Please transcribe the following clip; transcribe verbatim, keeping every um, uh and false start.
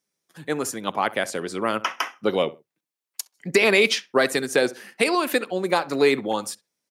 and listening on podcast services around the globe. Dan H. writes in and says, Halo Infinite only got delayed once.